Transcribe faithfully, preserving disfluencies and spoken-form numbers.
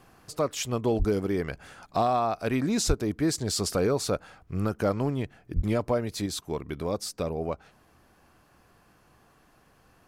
достаточно долгое время. А релиз этой песни состоялся накануне Дня памяти и скорби, двадцать второго